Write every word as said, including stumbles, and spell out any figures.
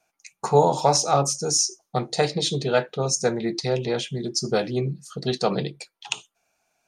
Corps-Roßarztes und technischen Direktors der Militär-Lehrschmiede zu Berlin, Friedrich Dominik.